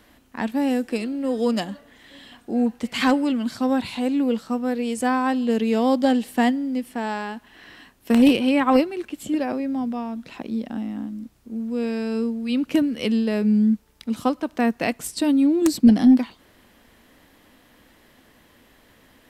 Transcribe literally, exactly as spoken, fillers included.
عارفة كأنه غنى، وبتتحول من خبر حلو لخبر يزعل، لرياضة، الفن. ف فهي هي عوامل كتير قوي مع بعض الحقيقة يعني. و... ويمكن ال... الخلطة بتاعت اكسترا نيوز من انجح